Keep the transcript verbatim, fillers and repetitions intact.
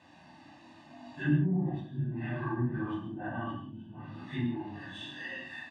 The doors to the upper windows to the houses were continuous.